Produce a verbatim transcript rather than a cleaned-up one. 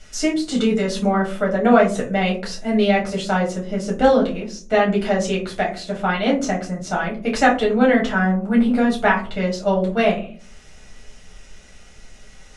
seems to do this more for the noise it makes and the exercise of his abilities than because he expects to find insects inside, except in wintertime when he goes back to his old ways.